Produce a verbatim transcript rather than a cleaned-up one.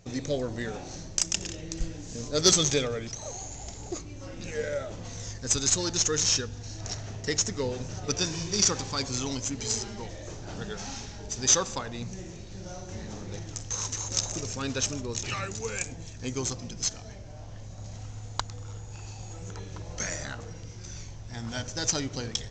The Paul Revere. Yeah, this one's dead already. Yeah. And so this totally destroys the ship, takes the gold, but then they start to fight because there's only three pieces of gold right here. So they start fighting. And they, the Flying Dutchman goes, yeah, I win! And he goes up into the sky. Bam! And that's, that's how you play the game.